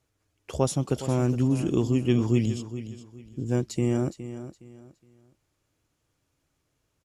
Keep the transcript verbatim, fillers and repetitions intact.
trois cent quatre-vingt-douze rue de Brully, vingt et un,